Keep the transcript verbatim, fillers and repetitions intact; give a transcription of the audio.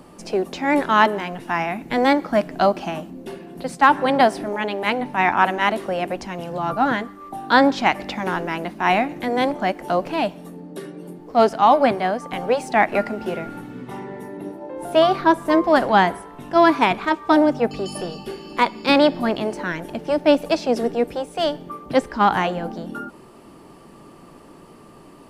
to turn on Magnifier and then click OK. To stop Windows from running Magnifier automatically every time you log on, uncheck Turn on Magnifier and then click OK. Close all windows and restart your computer. See how simple it was? Go ahead, have fun with your P C. At any point in time, if you face issues with your P C, just call iYogi.